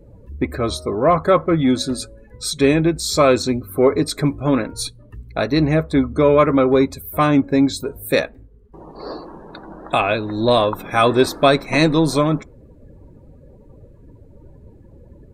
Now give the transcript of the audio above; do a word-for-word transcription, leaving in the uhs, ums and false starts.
because the Rockup uses standard sizing for its components. I didn't have to go out of my way to find things that fit. I love how this bike handles on